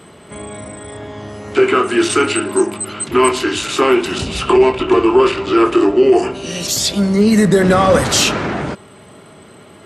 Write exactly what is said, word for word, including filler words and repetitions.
Take out the Ascension Group. Nazis, scientists, co-opted by the Russians after the war. Yes, he needed their knowledge.